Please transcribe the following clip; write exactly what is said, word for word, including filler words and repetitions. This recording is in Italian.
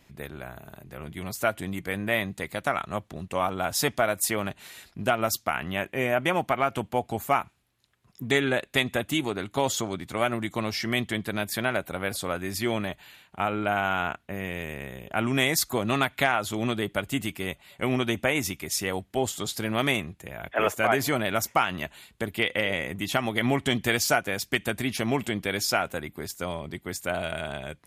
del, del, di uno Stato indipendente catalano, appunto alla separazione dalla Spagna. Eh, abbiamo parlato poco fa del tentativo del Kosovo di trovare un riconoscimento internazionale attraverso l'adesione alla, eh, all'UNESCO. Non a caso uno dei partiti che è uno dei paesi che si è opposto strenuamente a questa adesione è la Spagna, perché è, diciamo che è molto interessata, è spettatrice molto interessata di questo, di questa